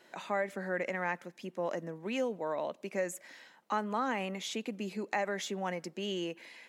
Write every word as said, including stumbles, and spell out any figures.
hard for her to interact with people in the real world, because online she could be whoever she wanted to be.